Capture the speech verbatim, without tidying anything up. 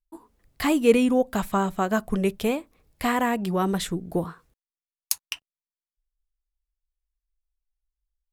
kaigĩrĩirwo kababa gakunĩke ka rangi wa macungwa.